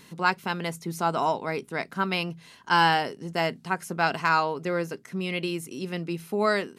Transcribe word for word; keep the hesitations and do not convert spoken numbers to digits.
Black feminists who saw the alt-right threat coming, uh, that talks about how there was communities even before